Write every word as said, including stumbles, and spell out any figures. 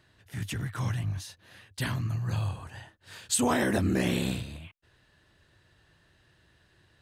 Future recordings down the road. Swear to me.